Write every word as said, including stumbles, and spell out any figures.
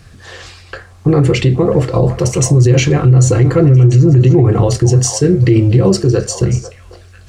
Und dann versteht man oft auch, dass das nur sehr schwer anders sein kann, wenn man diesen Bedingungen ausgesetzt sind, denen die ausgesetzt sind.